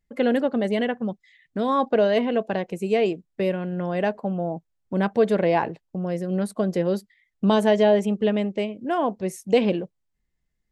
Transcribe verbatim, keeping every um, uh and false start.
porque lo único que me decían era como, no, pero déjelo para que siga ahí, pero no era como un apoyo real, como es unos consejos más allá de simplemente, no, pues déjelo.